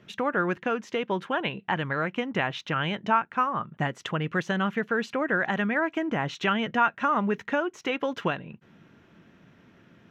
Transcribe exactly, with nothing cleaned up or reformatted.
First order with code staple twenty at american giant dot com. That's twenty percent off your first order at american giant dot com with code staple twenty.